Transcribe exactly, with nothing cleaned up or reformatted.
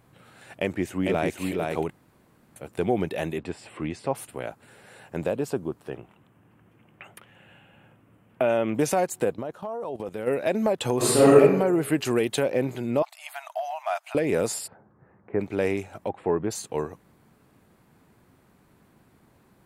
M P three like code at the moment, and it is free software, and that is a good thing. Um, besides that, my car over there, and my toaster, and my refrigerator, and not even all my players can play Ogg Vorbis or